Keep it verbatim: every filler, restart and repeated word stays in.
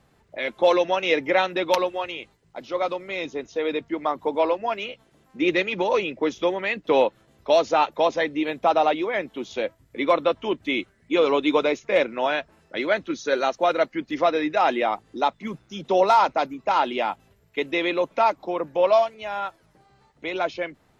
eh, Kolo Muani, il grande Kolo Muani, ha giocato un mese, non si vede più manco Kolo Muani. Ditemi voi in questo momento cosa, cosa è diventata la Juventus. Ricordo a tutti, io ve lo dico da esterno, eh, la Juventus è la squadra più tifata d'Italia, la più titolata d'Italia, che deve lottare con Bologna per la,